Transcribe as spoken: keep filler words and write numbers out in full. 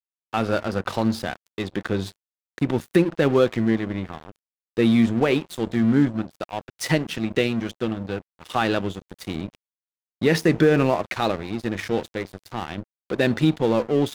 as a as a concept is because people think they're working really, really hard. They use weights or do movements that are potentially dangerous done under high levels of fatigue. Yes, they burn a lot of calories in a short space of time, but then people are also